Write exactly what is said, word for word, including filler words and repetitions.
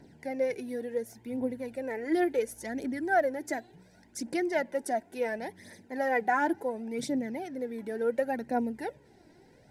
ചക്കൻ്റെ ഈ ഒരു റെസിപ്പിയും കൂടി കഴിക്കാൻ നല്ലൊരു ടേസ്റ്റാണ്. ഇതെന്ന് പറയുന്നത് ച ചിക്കൻ ചേർത്ത ചക്കയാണ്. നല്ല ഡാർക്ക് കോമ്പിനേഷനാണ്. ഇതിൻ്റെ വീഡിയോയിലോട്ട് കിടക്കാം നമുക്ക്.